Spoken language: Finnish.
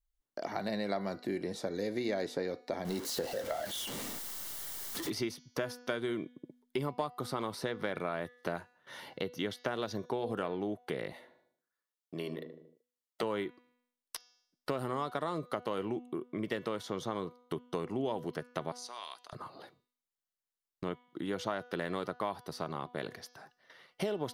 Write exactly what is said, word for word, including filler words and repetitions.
hänen elämäntyylinsä leviäisi, jotta hän itse heräisi. Siis tästä täytyy ihan pakko sanoa sen verran, että, että jos tällaisen kohdan lukee, niin toi, toihan on aika rankka toi, miten toissa on sanottu, toi luovutettava saatanalle. No, jos ajattelee noita kahta sanaa pelkästään. Helposti